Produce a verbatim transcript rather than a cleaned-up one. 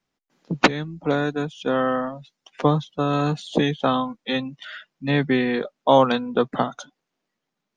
The team played their first season in Navy Orland Park.